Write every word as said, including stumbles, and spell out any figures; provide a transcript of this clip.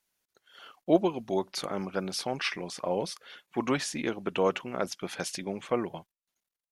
Obere Burg zu einem Renaissanceschloss aus, wodurch sie ihre Bedeutung als Befestigung verlor.